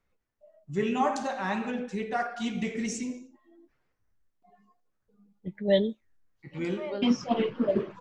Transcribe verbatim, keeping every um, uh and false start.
will not the angle theta keep decreasing? It will. It will. Yes, sir, it will.